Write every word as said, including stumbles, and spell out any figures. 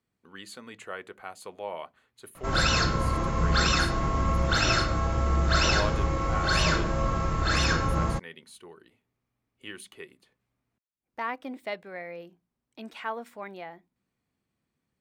recently tried to pass a law to force states to break this. The law didn't pass, but it's a fascinating story. Here's Kate. Back in February, in California,